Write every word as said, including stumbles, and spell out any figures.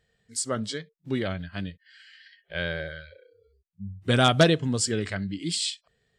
bence bu yani. Hani e, beraber yapılması gereken bir iş.